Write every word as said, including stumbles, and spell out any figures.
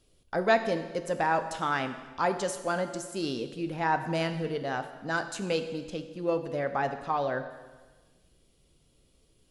I reckon it's about time. I just wanted to see if you'd have manhood enough not to make me take you over there by the collar.